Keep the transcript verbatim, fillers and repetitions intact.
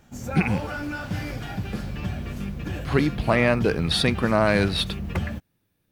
Pre-planned and synchronized